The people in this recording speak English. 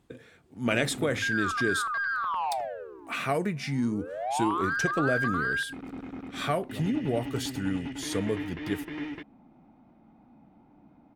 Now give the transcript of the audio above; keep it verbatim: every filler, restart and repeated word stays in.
My next question is just, how did you, so it took eleven years. How, can you walk us through some of the different